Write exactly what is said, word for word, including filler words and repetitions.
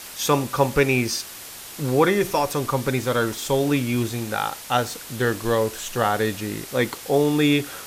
some companies. What are your thoughts on companies that are solely using that as their growth strategy? Like only